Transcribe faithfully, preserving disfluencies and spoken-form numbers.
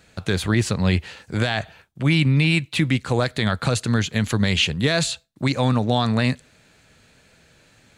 this recently, that we need to be collecting our customers' information. Yes, we own a long lane.